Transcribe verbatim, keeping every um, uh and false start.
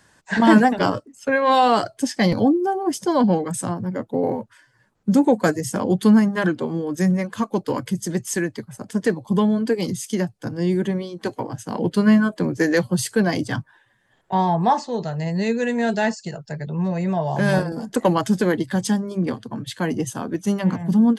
まあなんか、それは確かに女の人の方がさ、なんかこう、どこかでさ、大人になるともう全然過去とは決別するっていうかさ、例えば子供の時に好きだったぬいぐるみとかはさ、大人になっても全然欲しくないじゃん。ああ、まあそうだね。ぬいぐるみは大好きだったけど、もう今はあんまり。うん。とかまあ例えばリカちゃん人形とかもしかりでさ、別になんか子うん。供の